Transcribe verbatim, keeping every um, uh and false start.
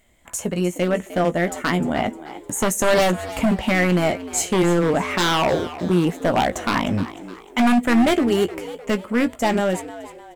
activities they would fill their time with. So sort of comparing it to how we fill our time. And then for midweek, the group demo is